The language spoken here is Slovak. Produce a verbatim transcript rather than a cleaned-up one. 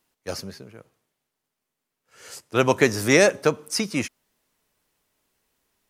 Ja si myslím, že jo. Lebo keď zvier, to cítiš,